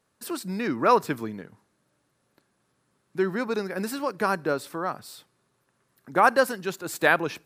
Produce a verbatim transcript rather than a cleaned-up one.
This was new, relatively new. They're rebuilding, and this is what God does for us. God doesn't just establish